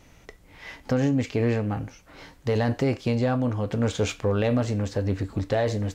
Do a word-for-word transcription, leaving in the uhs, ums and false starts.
Entonces, mis queridos hermanos, delante de quien llevamos nosotros nuestros problemas y nuestras dificultades y nuestras